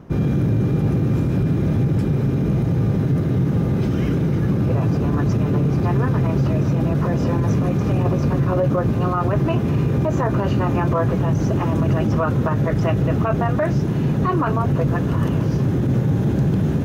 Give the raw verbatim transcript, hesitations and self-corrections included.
Working along with me. It's our pleasure to have you on board with us, and we'd like to welcome back our Executive Club members and one more frequent flyers.